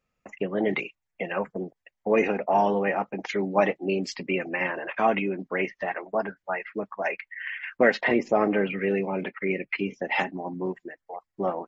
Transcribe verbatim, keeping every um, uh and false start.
masculinity, you know, from boyhood all the way up and through what it means to be a man and how do you embrace that and what does life look like? Whereas Penny Saunders really wanted to create a piece that had more movement, more flow,